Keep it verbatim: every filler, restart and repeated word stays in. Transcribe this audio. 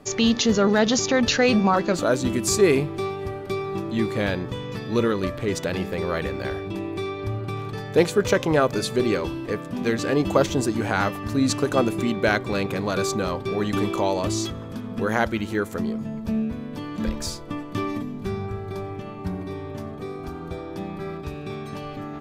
Speech is a registered trademark of... So as you can see, you can literally paste anything right in there. Thanks for checking out this video. If there's any questions that you have, please click on the feedback link and let us know, or you can call us. We're happy to hear from you. Thanks.